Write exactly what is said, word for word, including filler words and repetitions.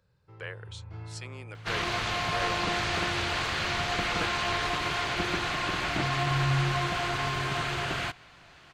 Bears singing the praises of prayer.